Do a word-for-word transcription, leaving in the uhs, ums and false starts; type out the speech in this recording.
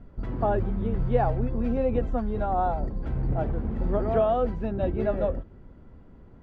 Uh, yeah, we we here to get some, you know, uh, uh, drugs and uh, you know. No,